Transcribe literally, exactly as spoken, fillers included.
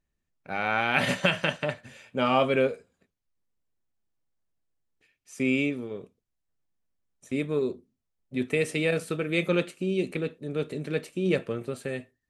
Ah, no, pero sí, po, sí, po. Y ustedes se llevan súper bien con los chiquillos, que los- entre entre las chiquillas, pues entonces.